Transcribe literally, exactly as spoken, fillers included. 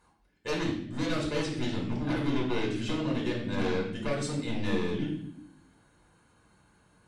Emil, vi vender tilbage til quizzen. Nu kan vi løbe divisionerne igen. Vi gør det sådan en lille